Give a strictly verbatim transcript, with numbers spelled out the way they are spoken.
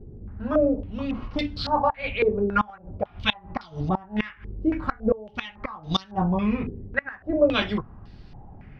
มึงที่คิดภาพว่าเอเอมันนอนกับแฟนเก่ามันน่ะที่คอนโดแฟนเก่ามันน่ะมึงในขณะที่มึงอะอยู่